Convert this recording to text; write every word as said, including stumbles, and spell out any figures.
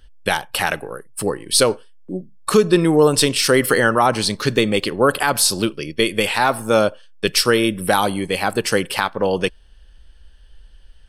that category for you. So could the New Orleans Saints trade for Aaron Rodgers, and could they make it work? Absolutely. They they have the the trade value. They have the trade capital. They